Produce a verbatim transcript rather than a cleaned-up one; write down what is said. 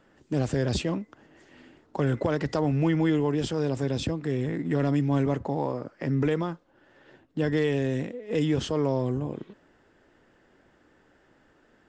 de la Federación, con el cual es que estamos muy muy orgullosos de la Federación, que yo ahora mismo es el barco emblema, ya que ellos son los, los